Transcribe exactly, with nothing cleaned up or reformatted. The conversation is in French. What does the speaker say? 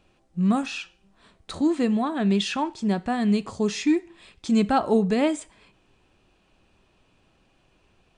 Moche. Trouvez-moi un méchant qui n'a pas un nez crochu, qui n'est pas obèse,